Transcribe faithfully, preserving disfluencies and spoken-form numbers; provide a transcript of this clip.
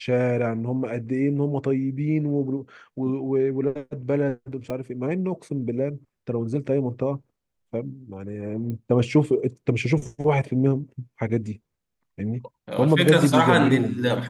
شارع ان هم قد ايه ان هم طيبين وبرو- و- و- وولاد بلد ومش عارف ايه، مع انه اقسم بالله انت لو نزلت اي منطقه، فاهم يعني، انت مش هتشوف انت مش هتشوف واحد في المية من الحاجات دي، فاهمني. فهم الفكرة بجد الصراحة إن بيجاملوهم.